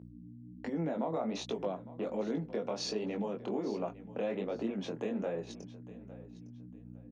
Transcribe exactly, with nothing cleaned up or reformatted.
Kümme magamistuba ja olümpiabasseini mõõtu ujula räägivad ilmselt enda eest.